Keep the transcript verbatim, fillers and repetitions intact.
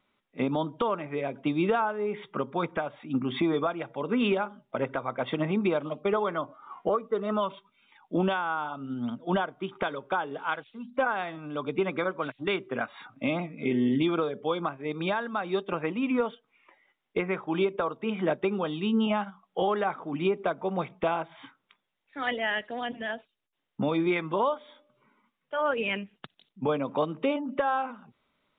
eh, montones de actividades, propuestas inclusive varias por día para estas vacaciones de invierno, pero bueno, hoy tenemos una, una artista local, artista en lo que tiene que ver con las letras, ¿eh? El libro de poemas de Mi alma y otros delirios es de Julieta Ortiz, la tengo en línea. Hola Julieta, ¿cómo estás? Hola, ¿cómo andas? Muy bien, ¿vos? Todo bien. Bueno, ¿contenta?